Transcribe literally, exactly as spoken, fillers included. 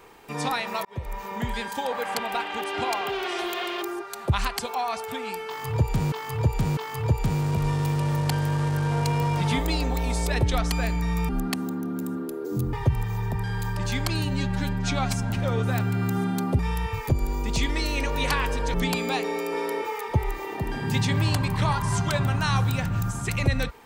Time like we're moving forward from a backwards path. I had to ask, please. Did you mean what you said just then? Did you mean you could just kill them? Did you mean that we had to be men? Did you mean we can't swim and now we are sitting in the